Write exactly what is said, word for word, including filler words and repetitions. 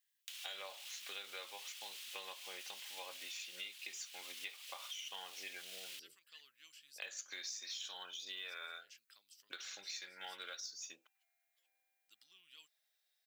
Alors, je voudrais d'abord, je pense, dans un premier temps, pouvoir définir qu'est-ce qu'on veut dire par changer le monde. Est-ce que c'est changer euh, le fonctionnement de la société?